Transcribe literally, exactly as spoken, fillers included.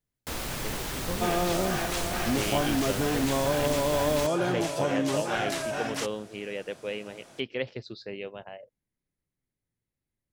La historia toma en sí como todo un giro, ya te puedes imaginar. ¿Qué crees que sucedió más adelante?